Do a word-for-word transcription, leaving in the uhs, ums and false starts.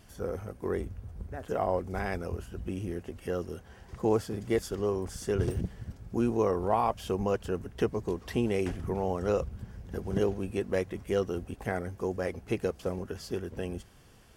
It's a, a great That's to all nine of us to be here together. Of course, it gets a little silly. We were robbed so much of a typical teenage growing up that whenever we get back together, we kind of go back and pick up some of the silly things.